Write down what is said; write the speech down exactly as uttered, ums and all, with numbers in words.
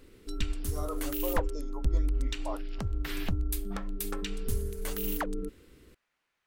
You are a member of the European Green Party.